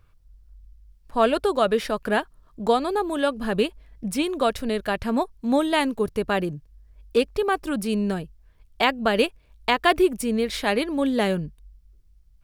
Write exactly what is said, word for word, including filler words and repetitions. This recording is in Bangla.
ফলত গবেষকরা গণনামূলকভাবে জিন গঠনের কাঠামো মূল্যায়ন করতে পারেন, একটি মাত্র জিন নয়, একবারে একাধিক জিনের সারির মূল্যায়ন।